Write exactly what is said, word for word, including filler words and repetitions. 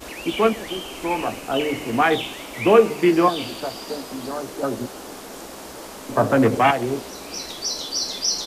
E quando a gente soma a isso mais dois bilhões e setecentos milhões que a gente passando de pare,